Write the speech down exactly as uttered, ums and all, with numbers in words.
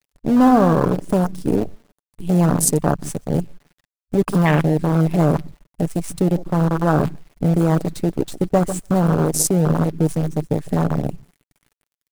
"No, thank you," he answered absently, looking out over our head as he stood upon the rug in the attitude which the best men will assume in the bosoms of their family.